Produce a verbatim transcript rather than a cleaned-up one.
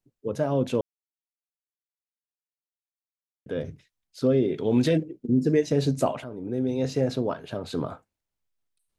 我在澳洲，对，所以我们这你们这边现在是早上，你们那边应该现在是晚上是吗？